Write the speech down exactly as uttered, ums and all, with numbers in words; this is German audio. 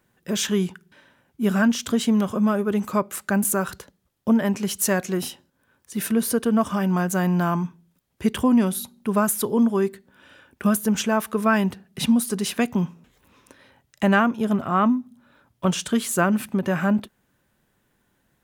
Er schrie. Ihre Hand strich ihm noch immer über den Kopf, ganz sacht, unendlich zärtlich. Sie flüsterte noch einmal seinen Namen. »Petronius, du warst so unruhig. Du hast im Schlaf geweint. Ich musste dich wecken.« Er nahm ihren Arm und strich sanft mit der Hand